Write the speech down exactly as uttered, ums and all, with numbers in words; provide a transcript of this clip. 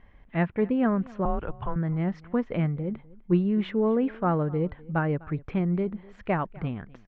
After the onslaught upon the nest was ended, we usually followed it by a pretended scalp dance.